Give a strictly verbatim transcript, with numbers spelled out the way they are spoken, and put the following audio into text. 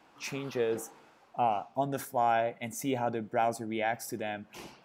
changes uh, on the fly and see how the browser reacts to them.